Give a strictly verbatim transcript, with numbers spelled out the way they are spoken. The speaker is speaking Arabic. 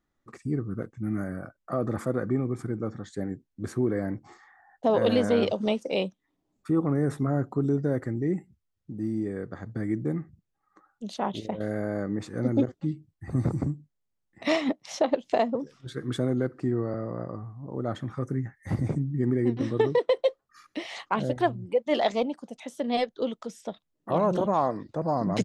كتير بدات ان انا اقدر افرق بينه وبين فريد الأطرش يعني بسهوله يعني. طب قولي زي آه اغنية ايه؟ في اغنيه اسمها كل ده كان ليه، دي آه، بحبها جدا. مش عارفة. ومش انا اللي ابكي. مش عارفة. مش مش انا اللي ابكي و- واقول عشان خاطري. دي جميله جدا برضو. على فكرة اه بجد الأغاني كنت تحس إن هي بتقول قصة آه، يعني. طبعا طبعا.